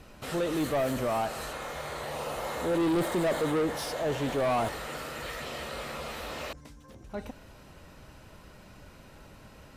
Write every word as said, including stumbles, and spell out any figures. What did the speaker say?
Completely bone dry. Really lifting up the roots as you dry. Okay.